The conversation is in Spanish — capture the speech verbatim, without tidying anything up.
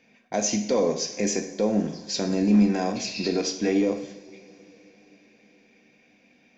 Así todos, excepto uno, son eliminados de los playoffs.